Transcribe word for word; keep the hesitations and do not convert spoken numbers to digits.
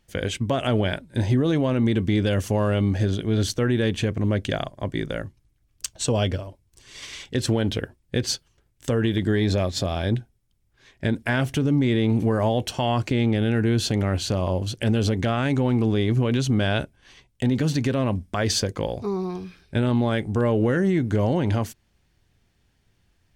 fish, but I went, and he really wanted me to be there for him. His, it was his thirty-day trip, and I'm like, yeah, I'll be there. So I go. It's winter. It's thirty degrees outside. And after the meeting, we're all talking and introducing ourselves, and there's a guy going to leave who I just met, and he goes to get on a bicycle. Mm. And I'm like, bro, where are you going? How